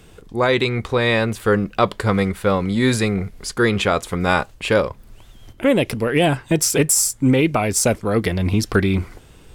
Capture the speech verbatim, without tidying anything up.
lighting plans for an upcoming film using screenshots from that show. I mean, that could work. Yeah, it's it's made by Seth Rogen, and he's pretty